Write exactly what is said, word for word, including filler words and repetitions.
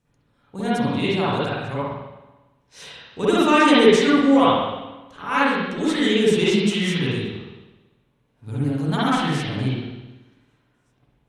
我想总结一下我的感受，我就发现这知乎啊，它不是一个学习知识的地方。有人讲那是什么地方？